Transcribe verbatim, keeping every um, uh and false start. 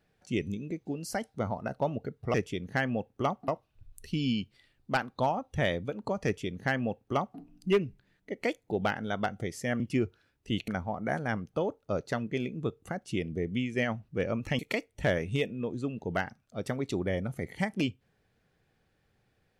triển những cái cuốn sách và họ đã có một cái blog để triển khai một blog, thì bạn có thể vẫn có thể triển khai một blog, nhưng cái cách của bạn là bạn phải xem chưa thì là họ đã làm tốt ở trong cái lĩnh vực phát triển về video, về âm thanh. Cái cách thể hiện nội dung của bạn ở trong cái chủ đề nó phải khác đi.